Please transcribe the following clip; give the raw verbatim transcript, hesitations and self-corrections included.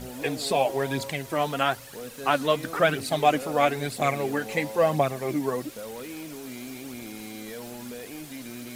and saw where this came from, and I, I'd love to credit somebody for writing this. I don't know where it came from. I don't know who wrote it.